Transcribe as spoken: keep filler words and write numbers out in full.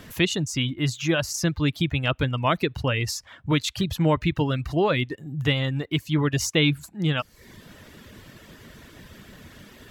Efficiency is just simply keeping up in the marketplace, which keeps more people employed than if you were to stay, you know.